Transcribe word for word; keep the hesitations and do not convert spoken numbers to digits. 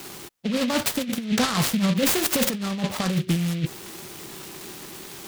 we look thinking, gosh, you know, this is just a normal part of being